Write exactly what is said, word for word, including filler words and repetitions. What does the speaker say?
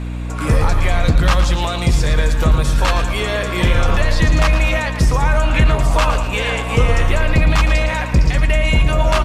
I got a girl, your money say that's dumb as fuck, yeah, yeah. That shit make me happy, so I don't get no fuck, yeah, yeah. Young nigga make me happy, every day he go up.